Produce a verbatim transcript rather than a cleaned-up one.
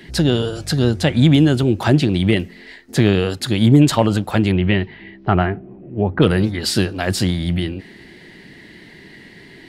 这个这个在移民的这种环境里面，这个这个移民潮的这个环境里面，当然我个人也是来自于移民。